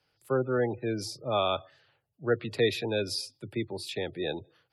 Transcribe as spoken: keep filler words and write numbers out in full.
furthering his uh, reputation as the people's champion.